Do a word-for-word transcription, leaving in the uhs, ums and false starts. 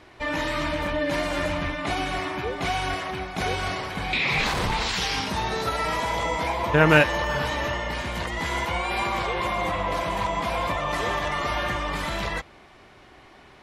Damn it.